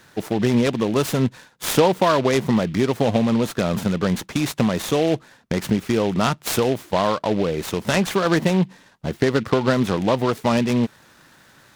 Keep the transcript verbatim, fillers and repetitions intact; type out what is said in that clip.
for being able to listen so far away from my beautiful home in Wisconsin. It brings peace to my soul, makes me feel not so far away. So thanks for everything. My favorite programs are Love Worth Finding,